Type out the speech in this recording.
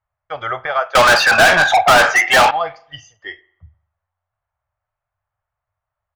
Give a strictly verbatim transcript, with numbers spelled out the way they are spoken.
de l'opérateur national ne sont pas assez clairement explicitées.